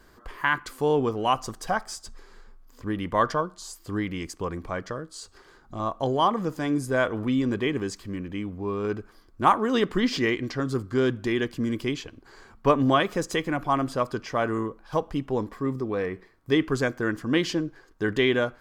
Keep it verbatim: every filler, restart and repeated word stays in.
packed full with lots of text, three D bar charts, three D exploding pie charts, uh, a lot of the things that we in the DataViz community would not really appreciate in terms of good data communication. But Mike has taken upon himself to try to help people improve the way they present their information, their data,